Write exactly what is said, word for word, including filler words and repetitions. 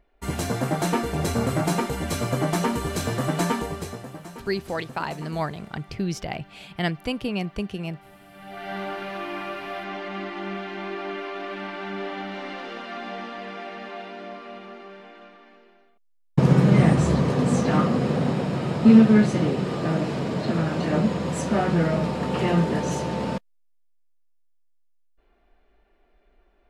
three forty-five in the morning on Tuesday. And I'm thinking and thinking and Yes, stop. University of Toronto, Scarborough campus.